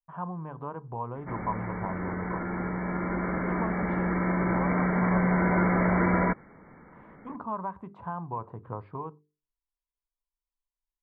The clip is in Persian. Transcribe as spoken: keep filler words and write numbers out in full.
همون مقدار بالای دوپامین رو ترشح میکنه. این باعث میشه که بازم این کار وقتی چند بار تکرار شد